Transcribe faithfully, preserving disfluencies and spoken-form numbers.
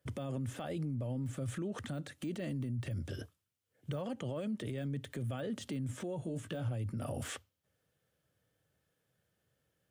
Feigenbaum verflucht hat, geht er in den Tempel. Dort räumt er mit Gewalt den Vorhof der Heiden auf.